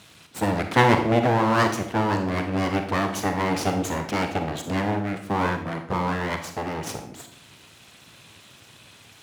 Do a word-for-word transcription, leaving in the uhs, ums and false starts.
For the current meteorological and magnetic observations are taken as never before by Boer expeditions.